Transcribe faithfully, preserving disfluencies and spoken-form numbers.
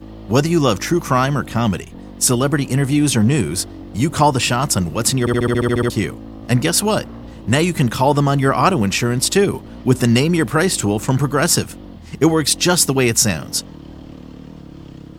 Whether you love true crime or comedy, celebrity interviews or news, you call the shots on what's in your queue. And guess what? Now you can call them on your auto insurance too, with the Name Your Price tool from Progressive. It works just the way it sounds.